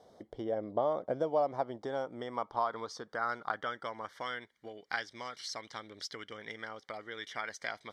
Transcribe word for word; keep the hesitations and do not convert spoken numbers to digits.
p m mark. And then while I'm having dinner, me and my partner will sit down. I don't go on my phone, well, as much. Sometimes I'm still doing emails, but I really try to stay off my